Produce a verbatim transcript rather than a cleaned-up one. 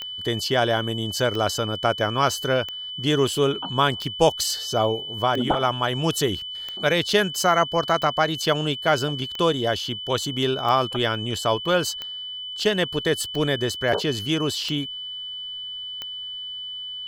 potențiale amenințări la sănătatea noastră, virusul monkeypox sau variola maimuței. Recent s-a raportat apariția unui caz în Victoria și posibil a altuia în New South Wales. Ce ne puteți spune despre acest virus și